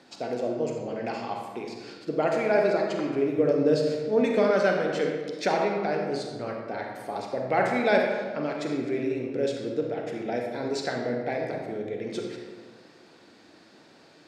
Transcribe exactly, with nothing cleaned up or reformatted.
That is almost one and a half days. So the battery life is actually really good on this. Only con, as I mentioned, charging time is not that fast. But battery life, I'm actually really impressed with the battery life and the standard time that we were getting. So